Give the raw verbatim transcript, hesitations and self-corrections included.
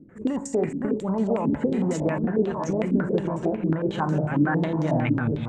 इस स्टेज पे उन्हें ये ऑप्शन दिया गया था कि कॉलेज में से उन्हें शामिल होना है या नहीं।